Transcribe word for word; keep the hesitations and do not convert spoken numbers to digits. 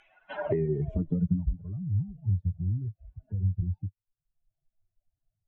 eh, factores que no controlamos, ¿no? En cierto nombre, pero en principio